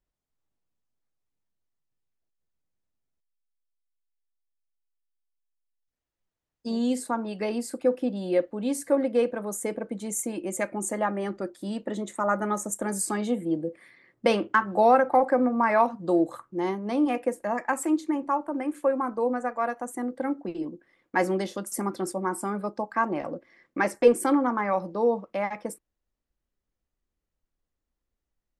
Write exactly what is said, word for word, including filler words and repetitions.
Isso, amiga, é isso que eu queria. Por isso que eu liguei para você para pedir esse, esse aconselhamento aqui, para a gente falar das nossas transições de vida. Bem, agora qual que é o meu maior dor, né? Nem é que a, a sentimental também foi uma dor, mas agora está sendo tranquilo. Mas não deixou de ser uma transformação e vou tocar nela. Mas pensando na maior dor, é a questão